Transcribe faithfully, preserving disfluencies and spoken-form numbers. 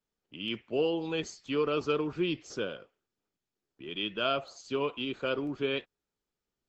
и полностью разоружиться, передав все их оружие